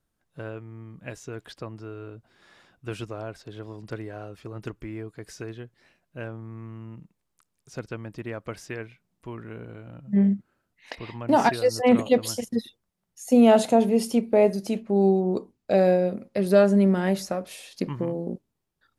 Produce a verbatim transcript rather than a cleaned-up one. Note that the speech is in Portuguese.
um, essa questão de, de ajudar, seja voluntariado, filantropia, o que é que seja, um, certamente iria aparecer por, uh, hum. por uma Não, às necessidade vezes nem natural porque é também. preciso. Sim, acho que às vezes tipo, é do tipo uh, ajudar os animais, sabes? Uhum. Tipo,